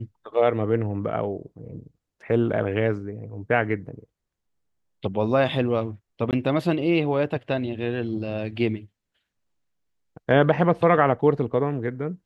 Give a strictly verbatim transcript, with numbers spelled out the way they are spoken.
تغير ما بينهم بقى ويعني تحل الغاز، يعني ممتعه جدا يعني. طب والله حلو قوي. طب انت مثلا ايه هواياتك تانية غير الجيمنج؟ أه بحب اتفرج على كرة القدم جدا.